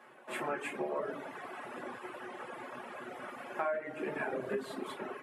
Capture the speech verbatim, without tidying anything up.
much, much more hydrogen out of this system.